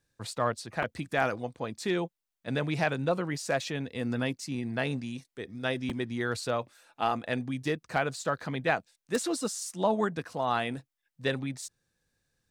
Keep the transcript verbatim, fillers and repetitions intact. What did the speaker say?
or starts. It kind of peaked out at one point two. And then we had another recession in the nineteen ninety, ninety mid-year or so. Um, and we did kind of start coming down. This was a slower decline than we'd